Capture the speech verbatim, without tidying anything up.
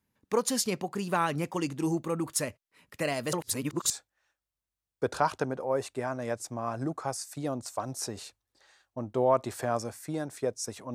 Procesně pokrývá několik druhů produkce, které ve Betrachte mit euch gerne jetzt mal Lukas vierundzwanzig und dort die Verse vierundvierzig und